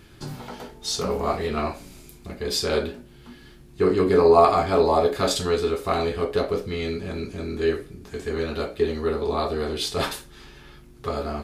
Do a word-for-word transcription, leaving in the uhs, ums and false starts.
So, uh, you know, like I said, you'll, you'll get a lot. I've had a lot of customers that have finally hooked up with me, and, and, and they've, they've ended up getting rid of a lot of their other stuff. But, um,